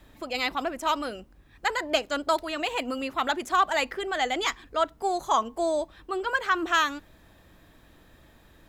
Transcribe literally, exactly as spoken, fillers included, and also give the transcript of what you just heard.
ฝึกยังไงความรับผิดชอบมึงตั้งแต่เด็กจนโตกูยังไม่เห็นมึงมีความรับผิดชอบอะไรขึ้นมาเลยแล้วเนี่ยรถกูของกูมึงก็มาทำพัง